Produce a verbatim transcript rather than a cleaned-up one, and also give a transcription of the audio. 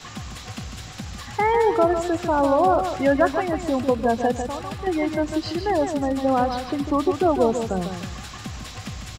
É, agora que você falou, e eu já conheci um pouco da série, só não peguei pra assistir mesmo, mas eu acho que tem tudo pra eu gostar.